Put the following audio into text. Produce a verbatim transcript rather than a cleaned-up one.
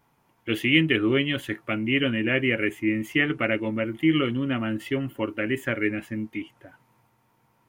Los siguientes dueños expandieron el área residencial para convertirlo en una mansión-fortaleza renacentista.